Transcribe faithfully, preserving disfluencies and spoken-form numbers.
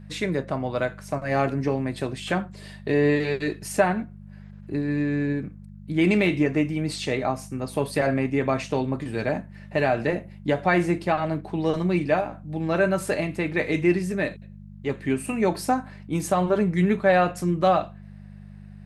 Şimdi tam olarak sana yardımcı olmaya çalışacağım. Ee, sen e, yeni medya dediğimiz şey aslında sosyal medya başta olmak üzere herhalde yapay zekanın kullanımıyla bunlara nasıl entegre ederiz mi yapıyorsun, yoksa insanların günlük hayatında